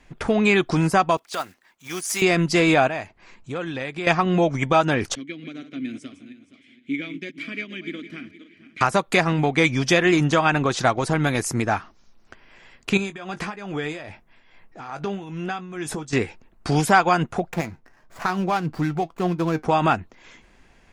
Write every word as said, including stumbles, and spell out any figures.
통일군사법전 유씨엠제이알에 열네 개 항목 위반을 적용받았다면서 이 가운데 탈영을 비롯한 다섯 개 항목의 유죄를 인정하는 것이라고 설명했습니다. 킹이병은 탈영 외에 아동 음란물 소지, 부사관 폭행, 상관 불복종 등을 포함한